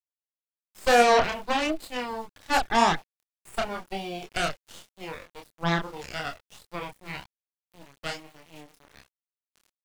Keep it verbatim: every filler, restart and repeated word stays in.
So I'm going to cut off some of the edge here, this rabbly edge, so that it's not, you know, banging my hands around.